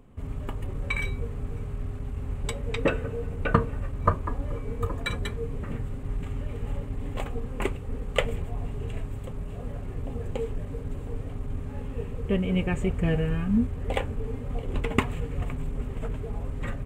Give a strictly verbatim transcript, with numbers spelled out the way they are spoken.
Dan ini kasih garam.